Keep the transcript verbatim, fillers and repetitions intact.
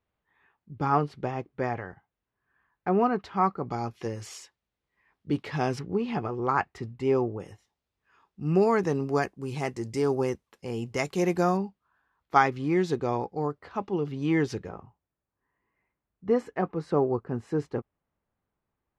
bounce back better. I want to talk about this because we have a lot to deal with. More than what we had to deal with a decade ago, five years ago, or a couple of years ago. This episode will consist of